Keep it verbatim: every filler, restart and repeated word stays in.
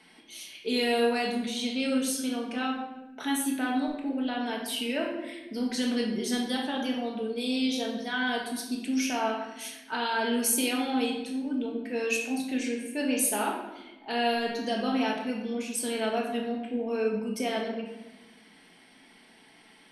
Et euh, ouais, donc j'irai au Sri Lanka principalement pour la nature. Donc j'aimerais, j'aime bien faire des randonnées, j'aime bien tout ce qui touche à, à l'océan et tout. Donc euh, je pense que je ferai ça. Euh, tout d'abord et après bon je serai là-bas vraiment pour euh, goûter à la nourriture